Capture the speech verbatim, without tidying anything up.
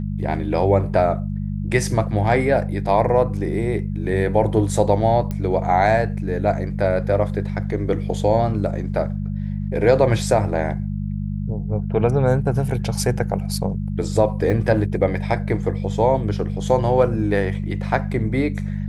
يعني اللي هو انت جسمك مهيأ يتعرض لإيه، لبرضه الصدمات، لوقعات، ل- لا انت تعرف تتحكم بالحصان. لا انت الرياضة مش سهلة يعني. بالظبط، ولازم ان انت تفرض شخصيتك على الحصان. بالظبط، انت اللي تبقى متحكم في الحصان، مش الحصان هو اللي يتحكم بيك